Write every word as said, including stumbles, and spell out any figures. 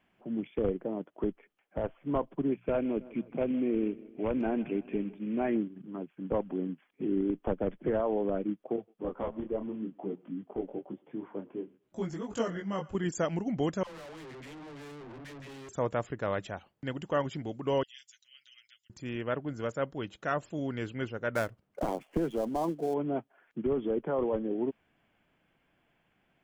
kumushayeli kangathi asimapurisa anotitane one hundred nine mazimbabweans e, pakati peavo variko vakabuda mumigodhi ikoko kuStilfontein. Kunze kwekutaura mapurisa muri kumbotaura South Africa vacharo nekuti kwanga kuchimbobudawo nyaya dzakawanda kuti vari kunzi vasapuwe chikafu nezvimwe zvakadaro. Sezvamangoona ndo zvaitaurwa nehurumende